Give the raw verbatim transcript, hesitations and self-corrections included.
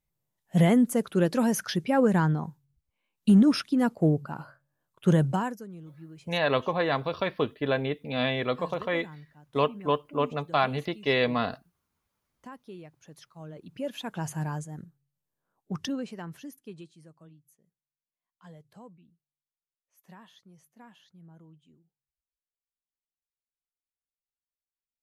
Ręce, które trochę skrzypiały rano i nóżki na kółkach, które bardzo nie lubiły się. เนี่ยเราก็พยายามค่อยๆฝึกทีละนิดไงเราก็ค่อยๆลดลดลดน้ำตาลให้พี่เกมอ่ะ Takie jak przedszkole i pierwsza klasa razem. Uczyły się tam wszystkie dzieci z okolicy. Ale Tobi strasznie, strasznie marudził.